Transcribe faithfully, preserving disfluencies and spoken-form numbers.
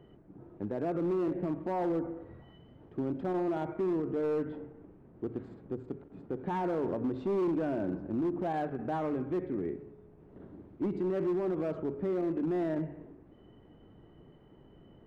and that other men come forward to intone our funeral dirge with the, the staccato of machine guns and new cries of battle and victory. Each and every one of us will pay on demand